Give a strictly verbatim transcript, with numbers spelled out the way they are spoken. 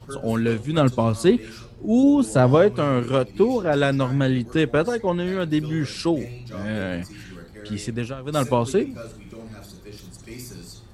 on l'a vu dans le passé, ou ça va être un retour à la normalité. Peut-être qu'on a eu un début chaud, euh, puis c'est déjà arrivé dans le passé.